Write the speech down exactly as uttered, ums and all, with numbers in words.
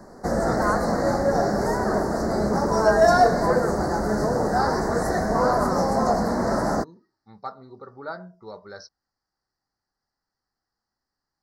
empat minggu per bulan, dua belas